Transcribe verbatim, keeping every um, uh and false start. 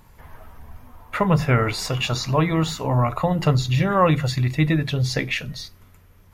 Promoters such as lawyers or accountants generally facilitated the transactions.